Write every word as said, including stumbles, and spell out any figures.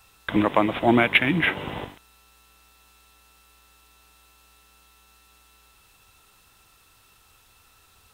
Coming up on the format change.